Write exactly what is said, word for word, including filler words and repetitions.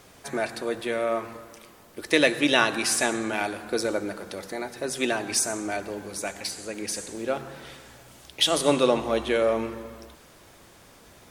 Mert hogy uh, ők tényleg világi szemmel közelednek a történethez, világi szemmel dolgozzák ezt az egészet újra. És azt gondolom, hogy uh,